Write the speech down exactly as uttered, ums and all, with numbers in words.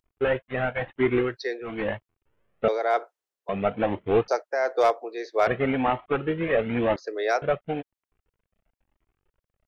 Like यहाँ का speed limit change हो गया है, तो अगर आप मतलब हो सकता है तो आप मुझे इस बार के लिए माफ कर दीजिए, अगली बार से मैं याद रखूंगा।